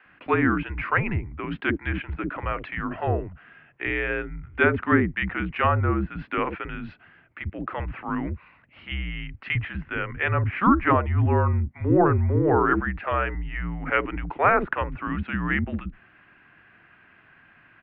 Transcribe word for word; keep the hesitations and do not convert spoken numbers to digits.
players and training those technicians that come out to your home. And that's great because John knows his stuff, and as people come through, he teaches them. And I'm sure, John, you learn more and more every time you have a new class come through, so you're able to